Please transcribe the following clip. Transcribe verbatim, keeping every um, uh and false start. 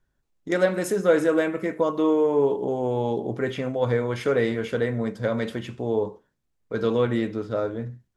E eu lembro desses dois. Eu lembro que quando o, o Pretinho morreu, eu chorei. Eu chorei muito. Realmente foi tipo. Foi dolorido, sabe?